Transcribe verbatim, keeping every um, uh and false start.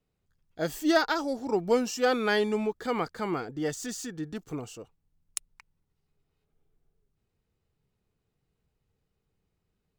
Afia ahohoro bonsua nan no mu kama kama de asisi didipono so.